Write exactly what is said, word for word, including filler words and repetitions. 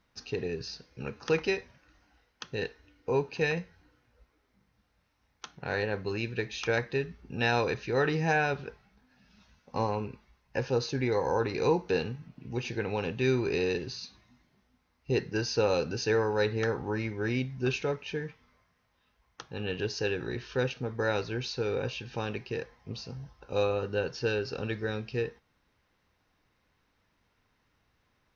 this kit is. I'm gonna click it, hit OK. Alright, I believe it extracted. Now if you already have um, F L Studio already open, what you're gonna want to do is hit this uh, this arrow right here, reread the structure, and it just said it refreshed my browser, so I should find a kit uh, that says underground kit.